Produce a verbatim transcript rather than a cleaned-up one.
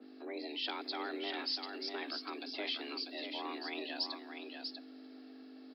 The reason shots are missed in sniper competitions is wrong range estimate.